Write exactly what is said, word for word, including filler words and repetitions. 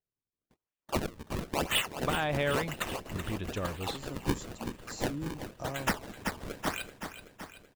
Bye, Harry, repeated Jarvis.